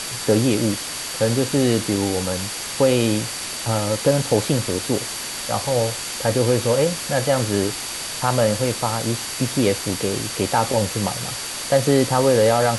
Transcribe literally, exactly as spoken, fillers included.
的业务，可能就是比如我们会呃跟投信合作，然后他就会说，哎，那这样子他们会发 E T F 给给大众去买嘛，但是他为了要让